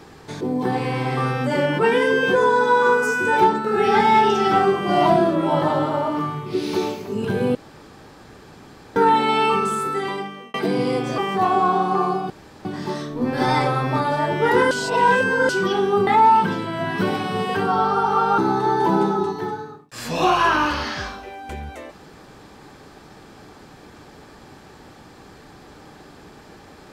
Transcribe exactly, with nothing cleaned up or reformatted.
When the wind blows, the cradle will rock. It breaks the little fall. Mama will shake you, make you fall. Wow!